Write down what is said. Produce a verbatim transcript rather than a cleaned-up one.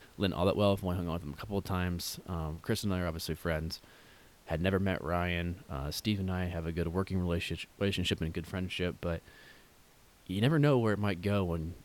Lynn all that well. I've only hung out with him a couple of times. Um, Chris and I are obviously friends. Had never met Ryan. Uh, Steve and I have a good working relationship, relationship and a good friendship, but you never know where it might go when